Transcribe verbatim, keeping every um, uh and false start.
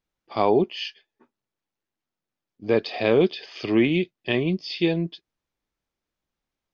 pouch that held three ancient